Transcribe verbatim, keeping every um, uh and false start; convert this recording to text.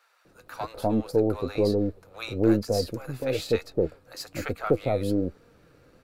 the contours, the gullies, the weed beds. This is where the fish sit. It's a trick I've used